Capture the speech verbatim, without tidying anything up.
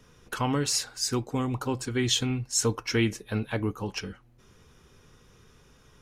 commerce, silkworm cultivation, silk trade, and agriculture.